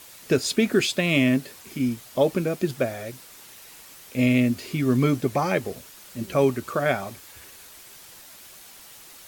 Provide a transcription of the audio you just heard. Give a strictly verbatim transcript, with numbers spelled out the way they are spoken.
the speaker stand, he opened up his bag and he removed a Bible and told the crowd,